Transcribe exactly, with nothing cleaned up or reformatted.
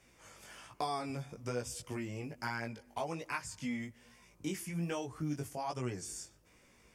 on the screen, and I want to ask you if you know who the Father is.